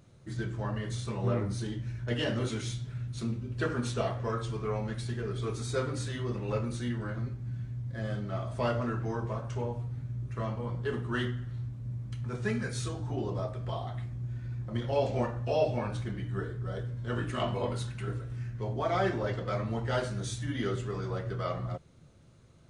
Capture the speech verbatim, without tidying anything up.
Did for me. It's just an eleven C. Again, those are some different stock parts, but they're all mixed together. So it's a seven C with an eleven C rim and uh, five hundred bore Bach twelve trombone. They have a great. The thing that's so cool about the Bach, I mean, all horn, all horns can be great, right? Every trombone is terrific. But what I like about them, what guys in the studios really liked about them,